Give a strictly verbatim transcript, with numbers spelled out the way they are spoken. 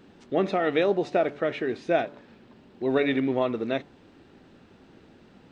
Once our available static pressure is set, we're ready to move on to the next.